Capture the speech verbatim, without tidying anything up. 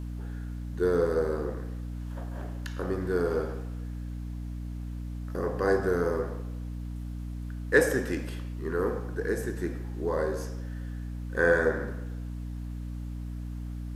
the I mean the uh, by the aesthetic, you know, the aesthetic wise, and